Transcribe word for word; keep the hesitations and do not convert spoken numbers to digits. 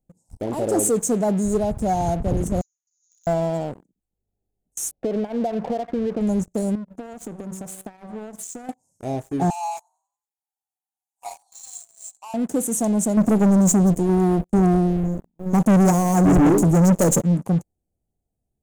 Anche se c'è da dire che, per esempio, spermando ancora più indietro nel tempo, se penso a Star Wars, eh, sì. eh, anche se sono sempre, come dicevi tu, più materiali, perché ovviamente c'è un